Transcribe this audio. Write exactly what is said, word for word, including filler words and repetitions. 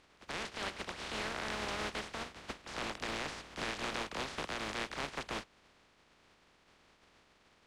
I don't feel like people here are aware of this stuff. Some of them, yes. There's no doubt also. I'm very comfortable